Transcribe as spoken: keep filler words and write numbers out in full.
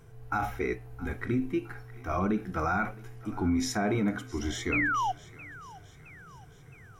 Ha fet de crític, teòric de l'art i comissari en exposicions.